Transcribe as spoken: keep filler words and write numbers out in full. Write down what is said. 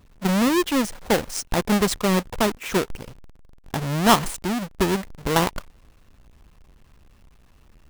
The Major's horse I can describe quite shortly. A nasty big black